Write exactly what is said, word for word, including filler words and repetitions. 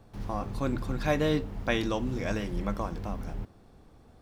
อ๋อคนคนไข้ได้ไปล้มหรืออะไรอย่างนี้มาก่อนหรือเปล่าครับ